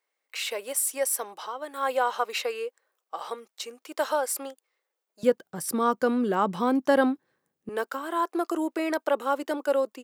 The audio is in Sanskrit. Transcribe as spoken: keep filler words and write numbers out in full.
क्षयस्य सम्भावनायाः विषये अहं चिन्तितः अस्मि, यत् अस्माकं लाभान्तरं नकारात्मकरूपेण प्रभावितं करोति।